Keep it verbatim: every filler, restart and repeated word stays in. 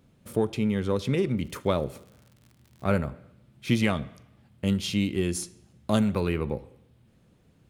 fourteen years old. She may even be twelve. I don't know. She's young, and she is unbelievable.